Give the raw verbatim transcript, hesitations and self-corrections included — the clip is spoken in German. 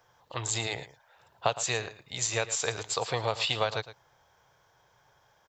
Und sie hat sie sie hat's jetzt auf jeden Fall viel weiter